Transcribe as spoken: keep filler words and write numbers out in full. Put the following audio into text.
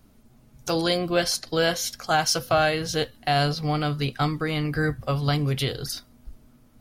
The linguist list classifies it as one of the Umbrian group of languages.